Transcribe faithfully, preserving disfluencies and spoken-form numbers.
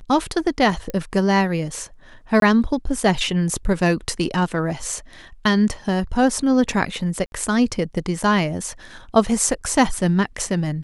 After the death of Galerius, her ample possessions provoked the avarice, and her personal attractions excited the desires of his successor Maximin.